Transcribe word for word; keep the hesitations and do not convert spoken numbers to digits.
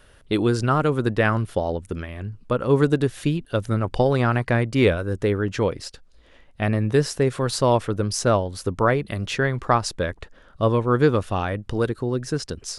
It was not over the downfall of the man, but over the defeat of the Napoleonic idea that they rejoiced, and in this they foresaw for themselves the bright and cheering prospect of a revivified political existence.